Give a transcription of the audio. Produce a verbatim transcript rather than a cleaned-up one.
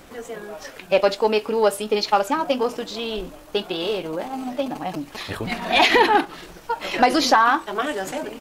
É, pode comer cru, assim, tem gente que fala assim, ah, tem gosto de tempero. É, não tem não, é ruim. É ruim? É. Mas o chá...